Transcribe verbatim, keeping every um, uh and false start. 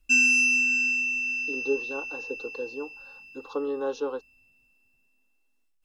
Il devient à cette occasion le premier nageur